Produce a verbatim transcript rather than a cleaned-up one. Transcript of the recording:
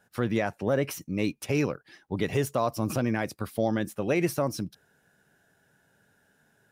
For The Athletic's Nate Taylor. We'll get his thoughts on Sunday night's performance, the latest on some